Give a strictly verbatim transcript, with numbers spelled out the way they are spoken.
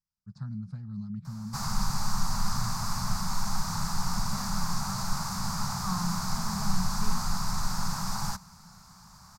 returning the favor and let me come on this.